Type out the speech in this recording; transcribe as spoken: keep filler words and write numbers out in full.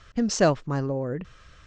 "Himself, my lord."